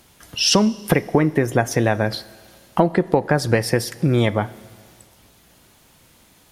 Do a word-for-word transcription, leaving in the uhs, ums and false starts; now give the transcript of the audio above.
Son frecuentes las heladas, aunque pocas veces nieva.